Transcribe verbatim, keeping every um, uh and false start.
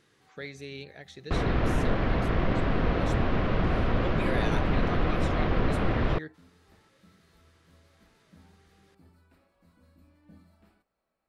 crazy. Actually, this one is so but we are not going to talk about strawberries over here.